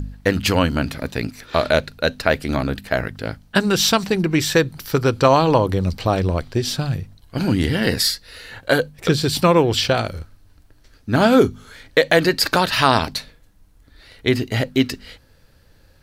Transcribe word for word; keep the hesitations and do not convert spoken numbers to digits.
enjoyment, I think, uh, at, at taking on a character. And there's something to be said for the dialogue in a play like this, eh? Oh, yes. Because uh, it's not all show. No, and it's got heart. It it